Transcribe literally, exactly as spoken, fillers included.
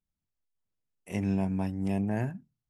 En la mañana